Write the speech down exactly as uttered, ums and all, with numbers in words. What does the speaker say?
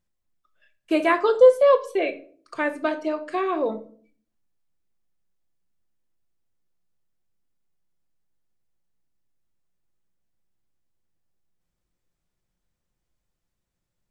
O que que aconteceu pra você quase bater o carro?